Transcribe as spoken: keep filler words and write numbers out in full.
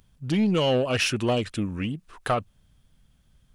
Do you know I should like to reap, cut